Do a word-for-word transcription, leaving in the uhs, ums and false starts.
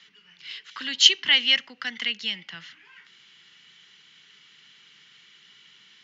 включи проверку контрагентов